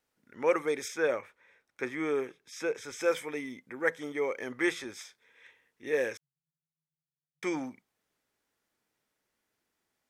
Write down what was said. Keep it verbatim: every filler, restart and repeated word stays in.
The motivated self, because you are su- successfully directing your ambitions, yes, to